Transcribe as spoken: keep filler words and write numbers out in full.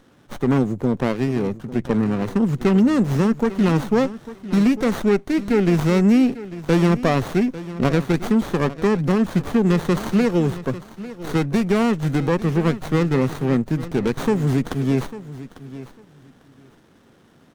Comment vous comparez euh, toutes les commémorations, vous terminez en disant, quoi qu'il en soit, il est à souhaiter que les années ayant passé, la réflexion sur octobre dans le futur ne se sclérose pas, se dégage du débat toujours actuel de la souveraineté du Québec. Ça, vous écrivez.